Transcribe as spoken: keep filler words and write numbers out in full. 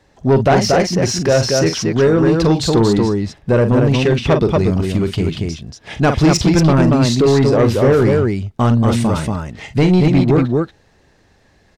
We'll dissect and discuss six rarely told stories that I've only shared publicly on a few occasions. Now, please keep in mind these stories are very unrefined. They need to be worked